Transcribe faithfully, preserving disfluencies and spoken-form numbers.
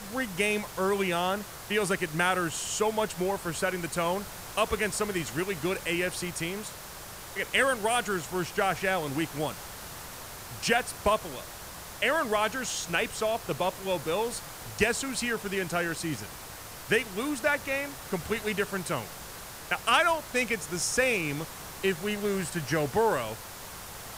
every game early on feels like it matters so much more for setting the tone up against some of these really good A F C teams. Look at Aaron Rodgers versus Josh Allen week one. Jets, Buffalo. Aaron Rodgers snipes off the Buffalo Bills. Guess who's here for the entire season? They lose that game, completely different tone. Now, I don't think it's the same if we lose to Joe Burrow.